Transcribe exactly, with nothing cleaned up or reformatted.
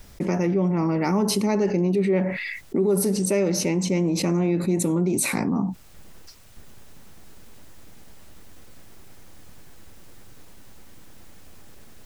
把它用上了。然后其他的肯定就是如果自己再有闲钱，你相当于可以怎么理财嘛。